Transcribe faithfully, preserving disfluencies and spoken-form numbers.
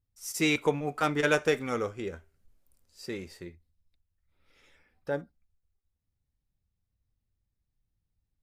Sí, cómo cambia la tecnología. Sí, sí. Tam-